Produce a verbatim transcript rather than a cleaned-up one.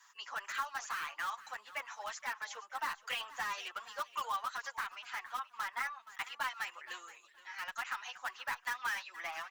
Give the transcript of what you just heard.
มีคนเข้ามาสายเนาะคนที่เป็นโฮสต์การประชุมก็แบบเกรงใจหรือบางทีก็กลัวว่าเขาจะตามไม่ทันก็มานั่งอธิบายใหม่หมดเลยนะคะแล้วก็ทำให้คนที่แบบตั้งมาอยู่แล้ว